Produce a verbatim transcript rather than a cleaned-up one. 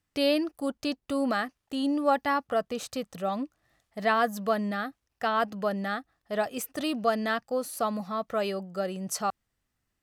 टेनकुटिट्टूमा तिनवटा प्रतिष्ठित रङ, राजबन्ना, कातबन्ना र स्त्रीबन्नाको समूह प्रयोग गरिन्छ।